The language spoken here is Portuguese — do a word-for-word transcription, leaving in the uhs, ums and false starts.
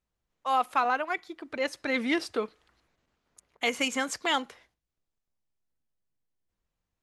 Ó, falaram aqui que o preço previsto é seiscentos e cinquenta.